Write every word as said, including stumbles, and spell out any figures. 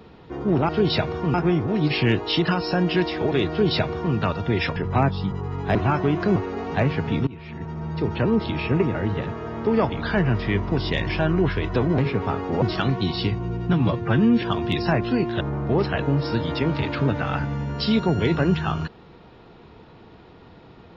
布拉最想碰拉圭无疑是其他三支球队最想碰到的对手是巴西，还拉圭更还是比利时。就整体实力而言，都要比看上去不显山露水的乌是法国强一些。那么本场比赛最肯，博彩公司已经给出了答案，机构为本场